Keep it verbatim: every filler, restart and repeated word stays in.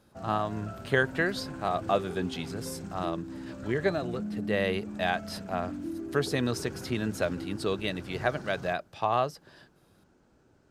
Um, characters uh, other than Jesus. Um, we're going to look today at uh, First Samuel sixteen and seventeen. So again, if you haven't read that, pause,